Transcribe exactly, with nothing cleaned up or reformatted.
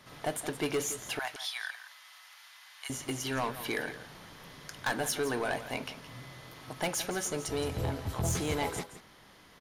That's the biggest threat here, is, is your own fear. Uh, that's really what I think. Well, thanks for listening to me, and I'll see you next.